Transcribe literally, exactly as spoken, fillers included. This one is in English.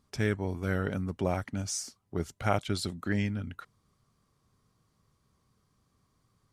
table there in the blackness with patches of green and